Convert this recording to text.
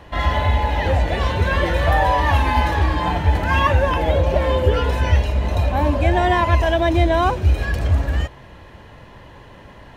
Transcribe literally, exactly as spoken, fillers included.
Ang ginawa nakakata naman yun, no?